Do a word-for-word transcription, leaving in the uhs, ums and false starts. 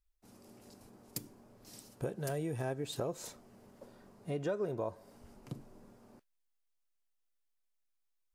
But now you have yourself a juggling ball.